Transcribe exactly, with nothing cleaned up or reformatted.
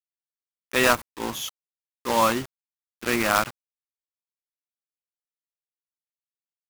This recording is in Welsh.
gaeafgws, doi, dreiar,